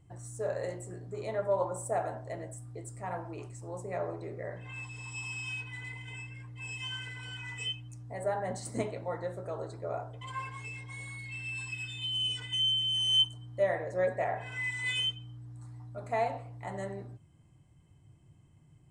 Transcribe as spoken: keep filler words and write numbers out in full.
So it's the interval of a seventh, and it's it's kind of weak. So we'll see how we do here. As I mentioned, they get more difficult as you go up. There it is, right there. Okay, and then